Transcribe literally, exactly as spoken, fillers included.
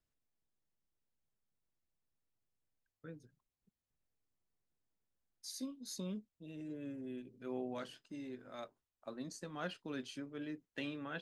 Pois é. Sim, sim. E eu acho que, a- além de ser mais coletivo, ele tem mais